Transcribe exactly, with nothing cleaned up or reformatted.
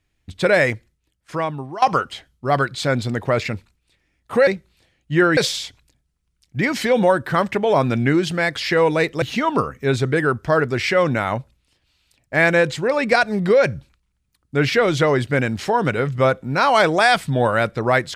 today from Robert. Robert sends in the question, Chris, you're, do you feel more comfortable on the Newsmax show lately? Humor is a bigger part of the show now, and it's really gotten good. The show's always been informative, but now I laugh more at the right